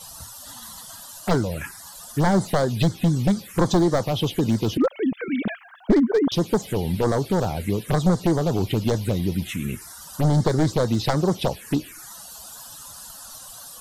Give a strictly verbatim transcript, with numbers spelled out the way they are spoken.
Allora, l'Alfa G T V procedeva a passo spedito su... Sottofondo l'autoradio trasmetteva la voce di Azeglio Vicini. Un'intervista di Sandro Cioppi